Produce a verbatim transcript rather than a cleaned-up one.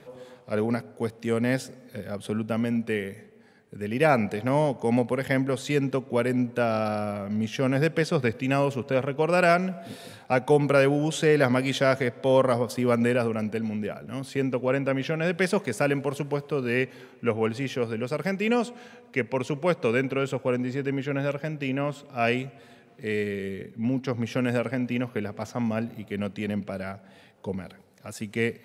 algunas cuestiones eh, absolutamente delirantes, ¿no? Como por ejemplo ciento cuarenta millones de pesos destinados, ustedes recordarán, a compra de bubucelas, maquillajes, porras y banderas durante el Mundial, ¿no? ciento cuarenta millones de pesos que salen, por supuesto, de los bolsillos de los argentinos, que por supuesto dentro de esos cuarenta y siete millones de argentinos hay eh, muchos millones de argentinos que la pasan mal y que no tienen para comer. Así que